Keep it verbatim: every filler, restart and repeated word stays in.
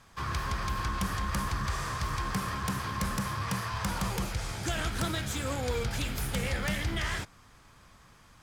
Gonna come at you, keep staring at